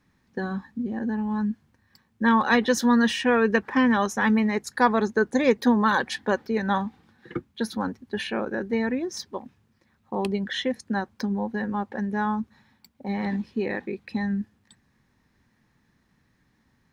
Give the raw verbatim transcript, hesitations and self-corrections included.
the, the other one. Now I just want to show the panels. I mean, it covers the tree too much, but you know, just wanted to show that they are useful. Holding shift not to move them up and down. And here you can